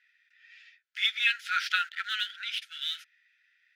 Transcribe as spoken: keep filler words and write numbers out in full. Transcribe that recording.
Vivian verstand immer noch nicht, worauf